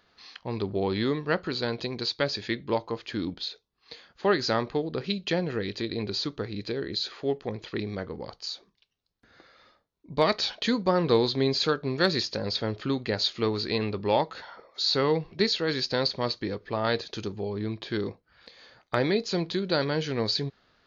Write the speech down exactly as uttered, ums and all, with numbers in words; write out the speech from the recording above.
on the volume representing the specific block of tubes. For example, the heat generated in the superheater is four point three megawatts. But tube bundles mean certain resistance when flue gas flows in the block, so this resistance must be applied to the volume too. I made some two-dimensional simulations